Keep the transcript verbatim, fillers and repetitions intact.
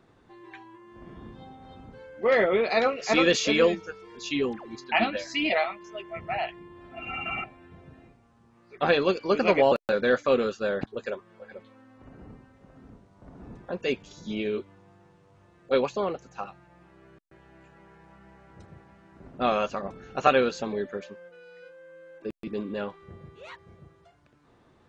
Where? I don't see I don't, the shield. The shield used to be there. I don't there. see it. I don't see like my back. Oh, hey, look! Look at the wall there. There are photos there. Look at them. Look at them. Aren't they cute? Wait, what's the one at the top? Oh, that's Arl. I thought it was some weird person that you didn't know.